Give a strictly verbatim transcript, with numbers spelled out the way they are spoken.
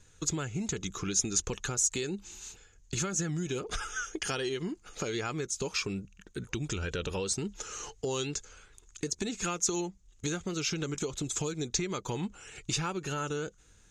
Kurz mal hinter die Kulissen des Podcasts gehen. Ich war sehr müde, gerade eben, weil wir haben jetzt doch schon Dunkelheit da draußen. Und jetzt bin ich gerade so, wie sagt man so schön, damit wir auch zum folgenden Thema kommen. Ich habe gerade